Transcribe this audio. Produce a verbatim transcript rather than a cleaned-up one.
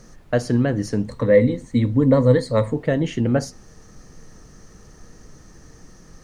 aselmad-is n teqbaylit yewwi laẓ-is ɣef ukanic n Mass